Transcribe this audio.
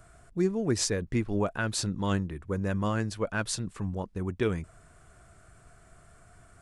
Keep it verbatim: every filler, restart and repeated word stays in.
We have always said people were absent-minded when their minds were absent from what they were doing.